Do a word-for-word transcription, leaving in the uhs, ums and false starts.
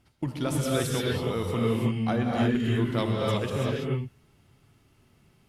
Und lass uns vielleicht noch äh, von allen, die mitgewirkt haben, zeichnen.